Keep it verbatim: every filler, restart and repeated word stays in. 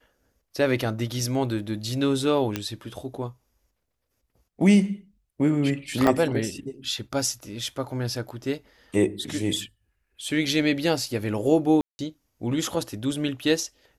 Tu sais, avec un déguisement de, de dinosaure ou je sais plus trop quoi. Oui, oui, oui, Tu, oui, tu te il est rappelles, trop mais stylé. je sais pas, c'était, je sais pas combien ça coûtait. Et Parce que ce- j'ai celui que j'aimais bien, c'est qu'il y avait le robot aussi, où lui, je crois, c'était douze mille pièces.